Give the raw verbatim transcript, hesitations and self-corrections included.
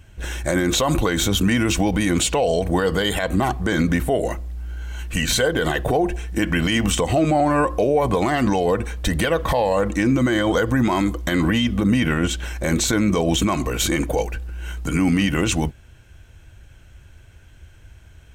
And in some places, meters will be installed where they have not been before. He said, and I quote, "It relieves the homeowner or the landlord to get a card in the mail every month and read the meters and send those numbers," end quote. The new meters will